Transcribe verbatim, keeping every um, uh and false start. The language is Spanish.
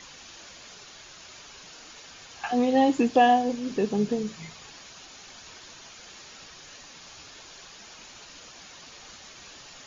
Ah, mira, eso está interesante.